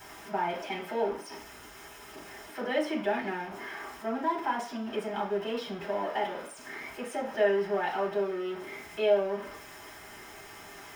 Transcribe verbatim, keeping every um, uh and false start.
by tenfolds. For those who don't know, Ramadan fasting is an obligation to all adults, except those who are elderly, ill,